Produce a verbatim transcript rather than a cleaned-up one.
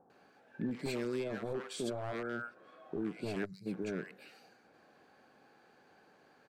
You can't reapproach the water, or you can't make it drink.